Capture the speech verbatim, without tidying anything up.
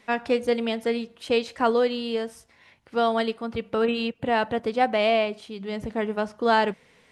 aqueles alimentos ali cheios de calorias, que vão ali contribuir para para ter diabetes, doença cardiovascular.